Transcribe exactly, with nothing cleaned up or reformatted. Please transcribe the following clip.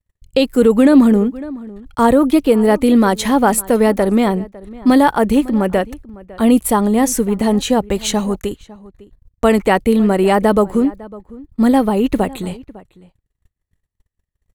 एक रुग्ण म्हणून आरोग्य केंद्रातील माझ्या वास्तव्यादरम्यान मला अधिक मदत आणि चांगल्या सुविधांची अपेक्षा होती, पण त्यातील मर्यादा बघून मला वाईट वाटले.